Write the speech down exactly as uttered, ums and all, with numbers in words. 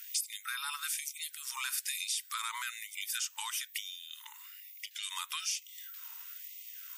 στην Εμπρέλα, αλλά δεν φεύγουν οι βουλευτές, παραμένουν οι βουλευτές όχι του, του κόμματος.